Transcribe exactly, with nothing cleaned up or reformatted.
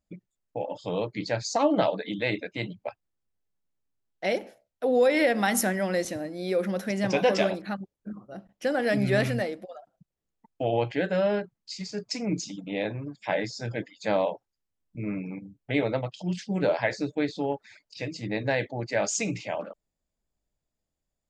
我和比较烧脑的一类的电影吧。哎，我也蛮喜欢这种类型的，你有什么推荐吗？或者说真的假的？你看过最好的？真的，真的，你觉得是嗯，哪一部呢？我觉得其实近几年还是会比较，嗯，没有那么突出的，还是会说前几年那一部叫《信条》的。